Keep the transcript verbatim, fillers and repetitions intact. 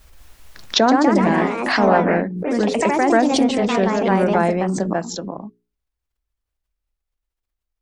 Johnson had, however, expressed interest in reviving the festival.